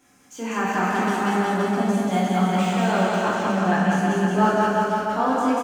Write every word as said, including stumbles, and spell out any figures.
to have Doctor Simon Wilkinson on the show talking about his new book, Politics